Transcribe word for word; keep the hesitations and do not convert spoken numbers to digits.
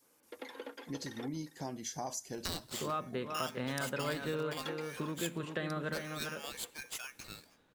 Mitte Juni kam die Schafskälte। तो आप देख पाते हैं, अदरवाइज शुरू के कुछ टाइम अगर